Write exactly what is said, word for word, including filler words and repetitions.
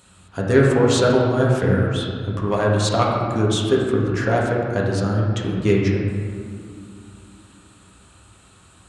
I therefore settled my affairs and provided a stock of goods fit for the traffic I designed to engage in.